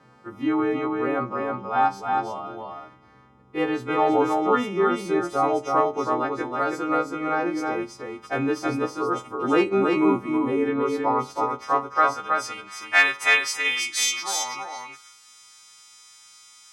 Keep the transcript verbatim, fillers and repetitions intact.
reviewing Ram Ram Last Blood. It has been almost three years since Donald Trump was elected President of the United States, and this is the first blatant movie made in response to the Trump presidency, and it takes a strong